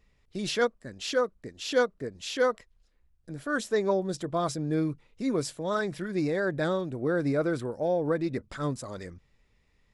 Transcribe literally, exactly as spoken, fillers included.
He shook and shook and shook and shook, and the first thing old Mister Possum knew, he was flying through the air down to where the others were all ready to pounce on him.